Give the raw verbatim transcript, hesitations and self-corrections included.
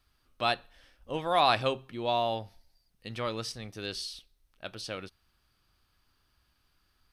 But overall, I hope you all enjoy listening to this episode.